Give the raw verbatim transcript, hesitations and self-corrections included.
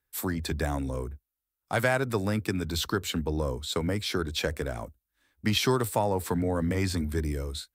free to download. I've added the link in the description below, so make sure to check it out. Be sure to follow for more amazing videos.